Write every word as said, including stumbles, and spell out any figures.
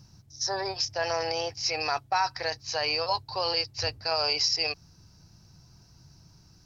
svim stanovnicima Pakraca i okolice, kao i svim